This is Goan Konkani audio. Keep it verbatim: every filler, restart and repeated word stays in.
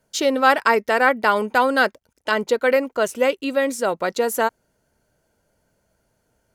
शेनवार आयतारा डाउनटाउनांत तांचेकडेन कसलेय इवँट्स जावपाचे आसा?